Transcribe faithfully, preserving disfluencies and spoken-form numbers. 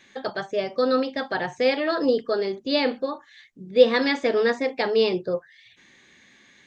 capacidad económica para hacerlo, ni con el tiempo, déjame hacer un acercamiento.